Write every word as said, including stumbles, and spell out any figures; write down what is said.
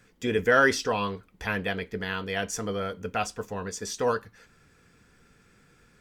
due to very strong pandemic demand. They had some of the, the best performance, historic